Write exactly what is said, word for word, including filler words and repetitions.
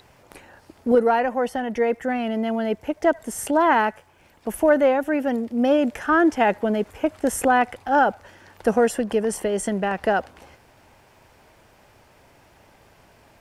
would ride a horse on a draped rein, and then when they picked up the slack, before they ever even made contact, when they picked the slack up, the horse would give his face and back up.